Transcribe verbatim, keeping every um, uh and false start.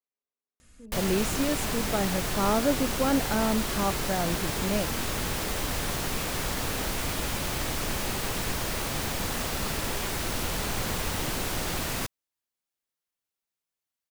Alicia stood by her father with one arm half round his neck.